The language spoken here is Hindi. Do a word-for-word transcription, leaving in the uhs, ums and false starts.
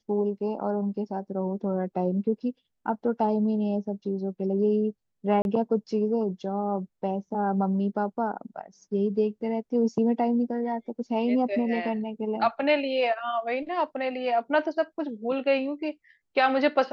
स्कूल के और उनके साथ रहो थोड़ा टाइम, क्योंकि अब तो टाइम ही नहीं है सब चीजों के लिए। यही रह गया कुछ चीजें, जॉब, पैसा, मम्मी पापा, बस यही देखते रहती हूँ, इसी में टाइम निकल जाता है, कुछ है ही ये नहीं तो अपने है। लिए करने के लिए। अपने लिए, हाँ वही ना, अपने लिए अपना तो सब कुछ भूल गई हूँ कि क्या मुझे पस,